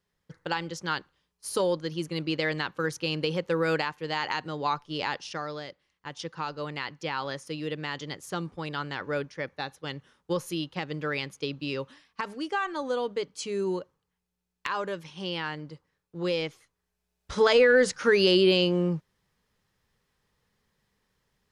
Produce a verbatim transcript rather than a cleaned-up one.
but I'm just not sold that he's going to be there in that first game. They hit the road after that at Milwaukee, at Charlotte, at Chicago, and at Dallas. So you would imagine at some point on that road trip, that's when we'll see Kevin Durant's debut. Have we gotten a little bit too out of hand with players creating